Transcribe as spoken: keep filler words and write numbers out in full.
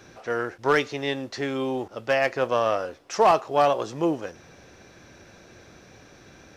After breaking into the back of a truck while it was moving.